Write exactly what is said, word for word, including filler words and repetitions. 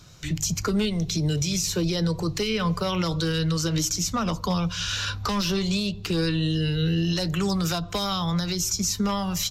plus petites communes qui nous disent soyez à nos côtés encore lors de nos investissements. Alors quand, quand je lis que l'Agglo ne va pas en investissement